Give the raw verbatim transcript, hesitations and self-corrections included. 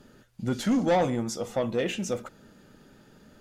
The two volumes of Foundations of